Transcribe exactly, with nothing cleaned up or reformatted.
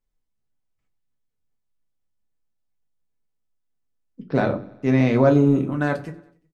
Claro, tiene igual una artista.